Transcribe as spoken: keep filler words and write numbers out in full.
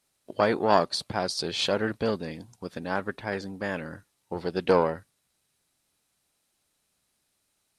White walks past a shuttered building with an advertising banner over the door.